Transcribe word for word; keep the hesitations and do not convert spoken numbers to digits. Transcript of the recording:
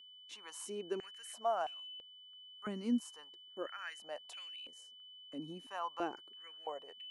She received them with a smile. For an instant, her eyes met Tony's, and he fell back, rewarded.